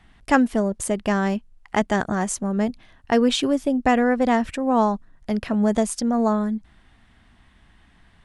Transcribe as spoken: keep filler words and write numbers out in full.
"Come, Philip," said Guy, at that last moment, "I wish you would think better of it after all, and come with us to Milan."